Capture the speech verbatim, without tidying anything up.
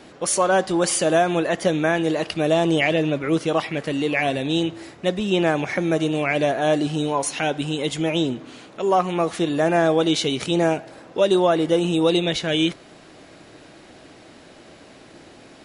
والصلاة والسلام الأتمان الأكملان على المبعوث رحمة للعالمين نبينا محمد وعلى آله وأصحابه أجمعين. اللهم اغفر لنا ولشيخنا ولوالديه ولمشايخ